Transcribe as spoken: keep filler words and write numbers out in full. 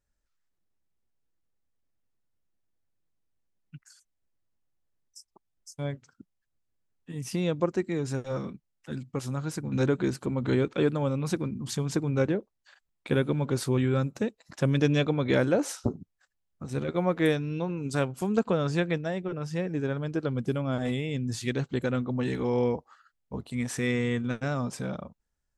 Exacto. Y sí, aparte que, o sea, el personaje secundario que es como que hay, hay uno, bueno, no secun- sí, un secundario, que era como que su ayudante, también tenía como que alas. O sea, era como que no, o sea, fue un desconocido que nadie conocía y literalmente lo metieron ahí y ni siquiera explicaron cómo llegó o quién es él, nada, o sea.